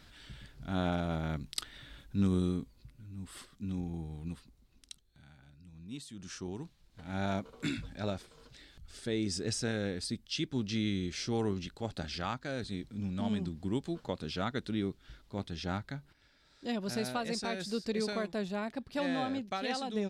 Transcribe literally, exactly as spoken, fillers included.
Uh, no, no, no, no, uh, no início do choro, uh, ela fez essa, esse tipo de choro de corta-jaca, no nome hum. do grupo, corta-jaca, trio corta-jaca. É, vocês fazem uh, parte essa, do trio corta-jaca, porque é o nome é, que ela do, deu.